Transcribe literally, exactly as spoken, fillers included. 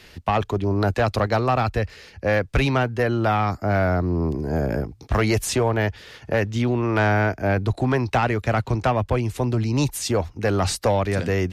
palco di un teatro a Gallarate eh, prima della ehm, eh, proiezione eh, di un eh, documentario che raccontava poi in fondo l'inizio della storia sì. dei